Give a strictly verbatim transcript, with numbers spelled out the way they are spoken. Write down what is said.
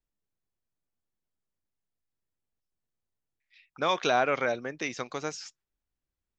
No, claro, realmente, y son cosas